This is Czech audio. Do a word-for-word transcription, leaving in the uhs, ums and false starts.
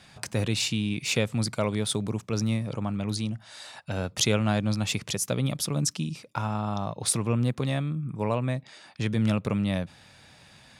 tehdejší šéf muzikálového souboru v Plzni, Roman Meluzín, přijel na jedno z našich představení absolventských a oslovil mě po něm, volal mi, že by měl pro mě